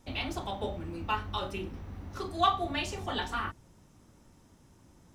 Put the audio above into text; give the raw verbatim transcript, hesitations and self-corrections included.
แม่งสกปรกเหมือนมึงปะเอาจริงคือกูว่ากูไม่ใช่คนรักษา